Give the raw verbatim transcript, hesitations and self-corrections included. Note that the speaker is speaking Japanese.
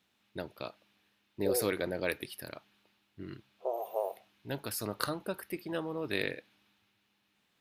なんかネオソウルが流れてきたら、うん、なんかその感覚的なもので